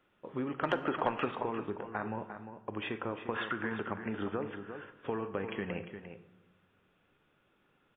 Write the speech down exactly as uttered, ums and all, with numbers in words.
We will conduct this conference call with Amar Abhishekha, first reviewing the company's results, followed by Q and A.